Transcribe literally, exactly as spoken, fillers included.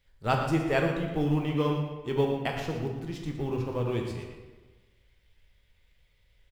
রাজ্যে তেরোটি পৌর নিগম এবং একশো বত্রিশটি পৌরসভা রয়েছে।